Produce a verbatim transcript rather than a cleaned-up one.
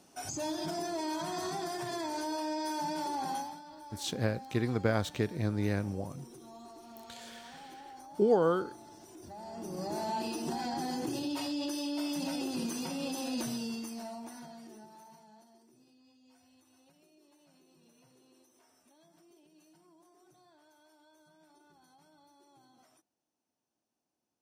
It's at getting the basket and the N one. Or